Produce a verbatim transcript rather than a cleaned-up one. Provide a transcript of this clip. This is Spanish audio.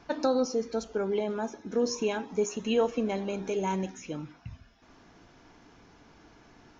Debido a todos estos problemas, Rusia decidió finalmente la anexión.